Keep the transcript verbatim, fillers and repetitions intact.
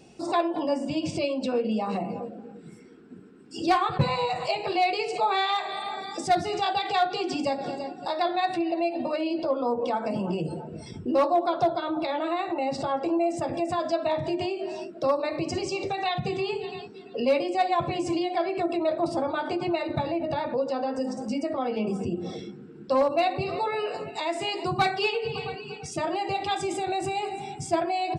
उसका नज़दीक से एंजॉय लिया है। यहाँ पे एक लेडीज़ को है सबसे ज़्यादा क्या होती है झिझक, अगर मैं फील्ड में गई तो लोग क्या कहेंगे। लोगों का तो काम कहना है। मैं स्टार्टिंग में सर के साथ जब बैठती थी तो मैं पिछली सीट पे बैठती थी। लेडीज़ है यहाँ पे इसलिए कभी क्योंकि मेरे को शर्म आती थी, मैंने पहले ही बताया बहुत ज़्यादा झिझक वाली लेडीज़ थी। तो मैं बिल्कुल ऐसे दुबकी, सर ने देखा शीशे में से, सर ने एक